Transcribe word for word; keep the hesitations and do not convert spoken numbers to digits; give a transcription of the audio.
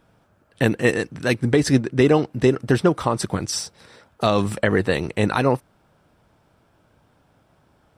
And, and like basically they don't, they don't, there's no consequence of everything. And I don't